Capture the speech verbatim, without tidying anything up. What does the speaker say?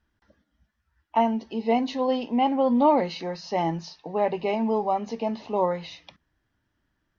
And eventually men will nourish your sands, where the game will once again flourish.